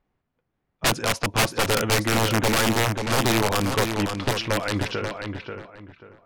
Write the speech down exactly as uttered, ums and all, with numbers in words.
Als erster Pastor der Evangelischen Gemeinde wurde Johann Gottlieb Totschler eingestellt.